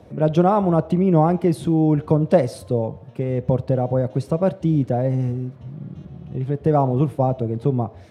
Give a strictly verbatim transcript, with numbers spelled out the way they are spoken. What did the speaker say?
Ragionavamo un attimino anche sul contesto che porterà poi a questa partita e riflettevamo sul fatto che insomma